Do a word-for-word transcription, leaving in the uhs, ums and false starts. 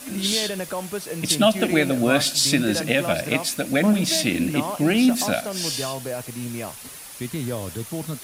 It's not that we're the worst sinners ever, it's that when we sin, it grieves us.